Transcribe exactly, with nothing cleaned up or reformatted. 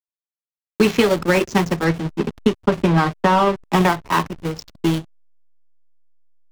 we feel a great sense of urgency to keep pushing ourselves and our packages to be